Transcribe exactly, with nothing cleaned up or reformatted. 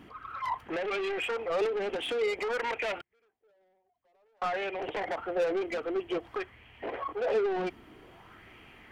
laba iyo shan cunug dhashay iyo gabar markaas ayay noo soo baxday wiilka kala joogtay